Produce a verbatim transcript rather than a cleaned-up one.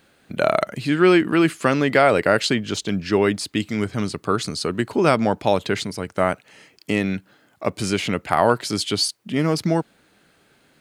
And, uh, he's a really, really friendly guy. Like, I actually just enjoyed speaking with him as a person. So it'd be cool to have more politicians like that in a position of power, because it's just, you know, it's more